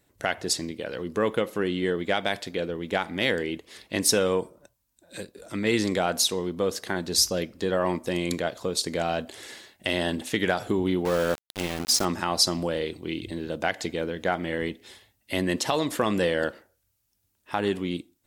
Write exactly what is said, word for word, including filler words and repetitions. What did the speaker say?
practicing together. We broke up for a year. We got back together. We got married. And so uh, amazing God story. We both kind of just like did our own thing, got close to God and figured out who we were. And somehow, some way we ended up back together, got married. And then tell them from there, how did we